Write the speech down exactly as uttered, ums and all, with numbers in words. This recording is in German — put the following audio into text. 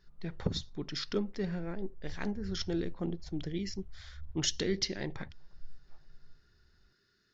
Der Postbote stürmte herein, rannte so schnell er konnte zum Tresen und stellte ein Paket.